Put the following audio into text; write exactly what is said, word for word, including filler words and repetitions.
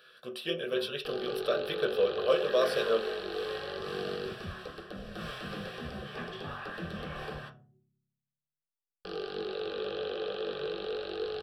diskutieren, in welche Richtung wir uns da entwickeln sollten. Heute war es ja eine